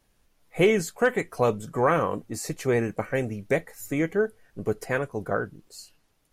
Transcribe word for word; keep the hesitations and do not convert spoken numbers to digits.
Hayes Cricket Club's ground is situated behind the Beck Theatre and Botanical Gardens.